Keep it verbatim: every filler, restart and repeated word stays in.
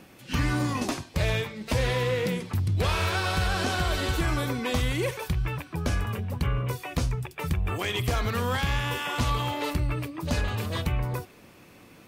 U N K. Wow, you're killing me when you're coming around.